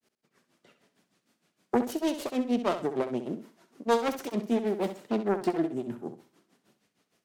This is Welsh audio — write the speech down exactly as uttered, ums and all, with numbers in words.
Wyt ti eisiau ymwybodol am un? Neu oes gen ti rywbeth penodol iddyn nhw?